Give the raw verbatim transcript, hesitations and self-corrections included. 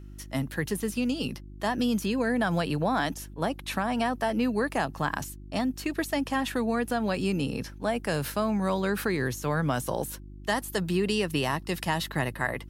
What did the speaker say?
and purchases you need. That means you earn on what you want, like trying out that new workout class, and two percent cash rewards on what you need, like a foam roller for your sore muscles. That's the beauty of the Active Cash credit card.